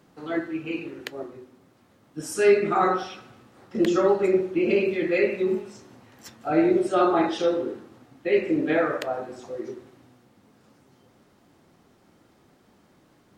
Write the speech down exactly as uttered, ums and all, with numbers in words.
to learn behavior for you. The same harsh, controlling behavior they use, I use on my children. They can verify this for you.